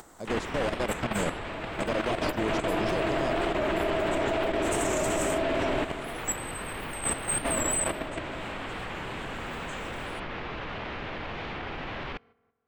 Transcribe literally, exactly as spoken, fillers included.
I goes, Paul, I gotta come here. I gotta watch George Paul. He's like, come on.